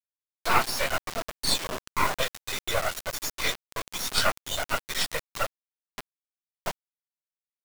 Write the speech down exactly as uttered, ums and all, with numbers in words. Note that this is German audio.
Tag seiner Promotion arbeitete er als Assistent und wissenschaftlicher Angestellter.